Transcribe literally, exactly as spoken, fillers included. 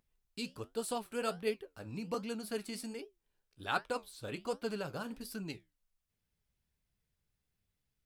ఈ కొత్త software update అన్ని బగ్లను సరిచేసింది. ల్యాప్టాప్ సరికొత్తదిలాగా అనిపిస్తుంది!